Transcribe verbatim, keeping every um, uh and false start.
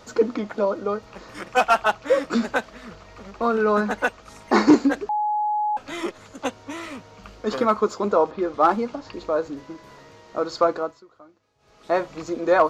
Skin geklaut, lol. Oh lol. Ich geh mal kurz runter, ob hier war hier was? Ich weiß nicht. Aber das war gerade zu krank. Hä, wie sieht denn der aus?